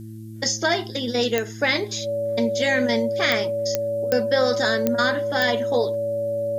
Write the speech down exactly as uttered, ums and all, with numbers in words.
The slightly later French and German tanks were built on modified Holt.